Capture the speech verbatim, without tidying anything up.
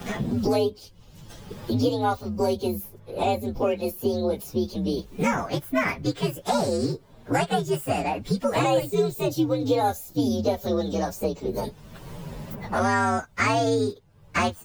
Blake, getting off of Blake is as important as seeing what Speed can be. No, it's not, because A, like I just said, uh, people... And I like assume since you wouldn't get off Speed, you definitely wouldn't get off Sekou then. Well, I... I